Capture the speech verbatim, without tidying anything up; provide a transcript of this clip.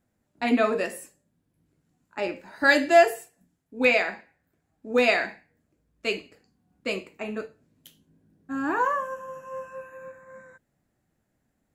I know this. I've heard this. Where? Where? Think. Think. I know. Ah.